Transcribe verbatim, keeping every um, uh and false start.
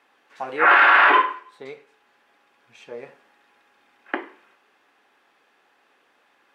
audio. See? I'll show you.